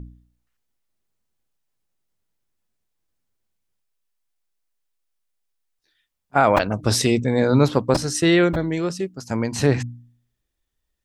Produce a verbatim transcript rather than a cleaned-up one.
Ah, bueno, pues sí, teniendo unos papás así, un amigo así, pues también se